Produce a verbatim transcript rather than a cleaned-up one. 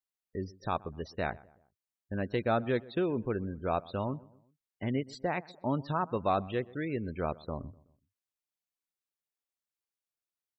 is top of the stack. Then I take object two and put it in the drop zone, and it stacks on top of object three in the drop zone.